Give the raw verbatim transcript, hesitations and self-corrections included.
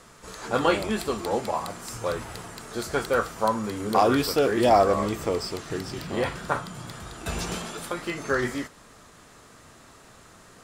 I might use the robots, like, just because they're from the universe. I'll use the, yeah, the mythos of Crazy Frog. Yeah. Fucking Crazy